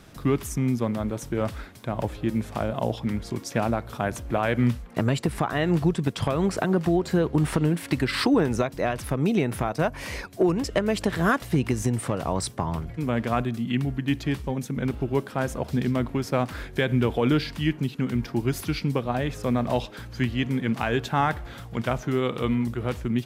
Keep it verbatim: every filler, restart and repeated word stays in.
kürzen, sondern dass wir da auf jeden Fall auch ein sozialer Kreis bleiben. Er möchte vor allem gute Betreuungsangebote und vernünftige Schulen, sagt er als Familienvater. Und er möchte Radwege sinnvoll ausbauen. Weil gerade die E-Mobilität bei uns im Ennepe-Ruhr-Kreis auch eine immer größer werdende Rolle spielt, nicht nur im touristischen Bereich, sondern auch für jeden im Alltag. Und dafür ähm, gehört für mich